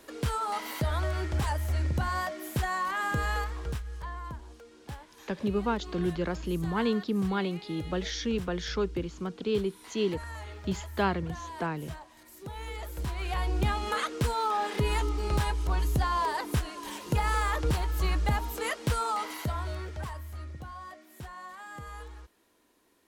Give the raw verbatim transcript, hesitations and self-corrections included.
Так не бывает, что люди росли маленькие-маленькие, большие-большой, пересмотрели телек и старыми стали.